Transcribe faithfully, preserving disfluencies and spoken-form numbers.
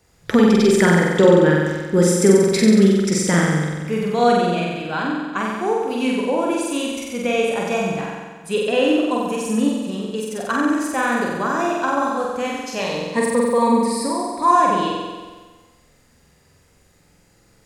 pointed his gun at Dolma, who was still too weak to stand. Good morning, everyone. I hope you've all received today's agenda. The aim of this meeting is to understand why our hotel chain has performed so poorly